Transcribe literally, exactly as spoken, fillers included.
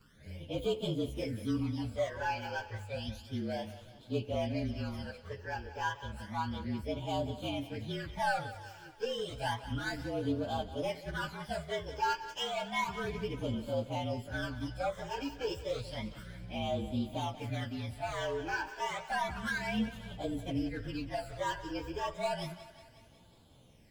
If you can just get zooming up that right up the stage to uh, get uh, maybe go a little quicker on the Gotham rendezvous, it has a chance, but here comes the Gotham modulator up with extra monsters has been the Gotham, and now going to be the cleaning solar panels of the Delta Heavy Space Station. As the Falcon Heavy is now not that far behind, as it's coming in for pretty impressive docking as he does have it.